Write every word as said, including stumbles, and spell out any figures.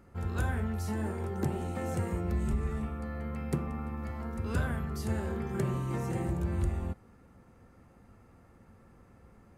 Learn to breathe in you. Learn to breathe in you.